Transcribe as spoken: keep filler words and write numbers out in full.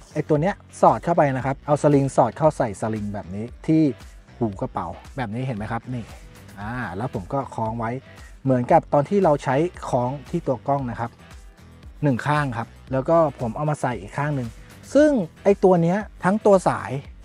ไอ้ตัวเนี้ยสอดเข้าไปนะครับเอาสลิงสอดเข้าใส่สลิงแบบนี้ที่หูกระเป๋าแบบนี้เห็นไหมครับนี่อ่าแล้วผมก็คล้องไว้เหมือนกับตอนที่เราใช้คล้องที่ตัวกล้องนะครับหนึ่งข้างครับแล้วก็ผมเอามาใส่อีกข้างหนึ่งซึ่งไอ้ตัวเนี้ยทั้งตัวสาย